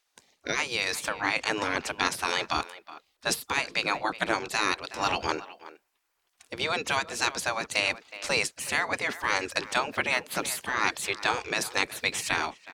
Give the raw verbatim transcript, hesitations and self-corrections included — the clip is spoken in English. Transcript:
I used to write and launch a best-selling book, despite being a work-at-home dad with a little one. If you enjoyed this episode with Dave, please share it with your friends and don't forget to subscribe so you don't miss next week's show.